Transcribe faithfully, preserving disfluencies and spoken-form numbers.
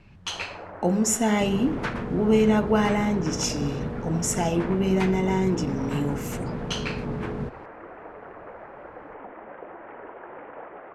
Omusaayi gubeera gwa langi ki? Omusaayi gubeera na langi mmyufu.